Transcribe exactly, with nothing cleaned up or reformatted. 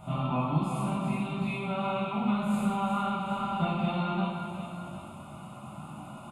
وبست الجبال بسا فكانت